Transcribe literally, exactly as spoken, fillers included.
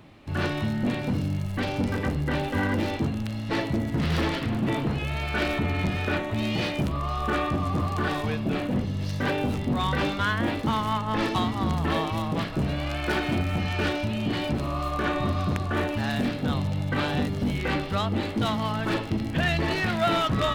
Start, and here I go.